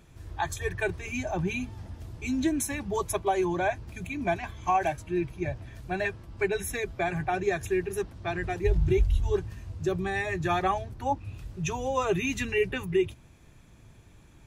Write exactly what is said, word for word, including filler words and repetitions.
Accelerate करते ही अभी engine से बोथ सप्लाई हो रहा है, क्योंकि मैंने हार्ड एक्सीलरेट किया है। मैंने पेडल से पैर हटा दिया, एक्सीलरेटर से पैर हटा दिया। ब्रेक की ओर जब मैं जा रहा हूं तो जो रीजनरेटिव ब्रेक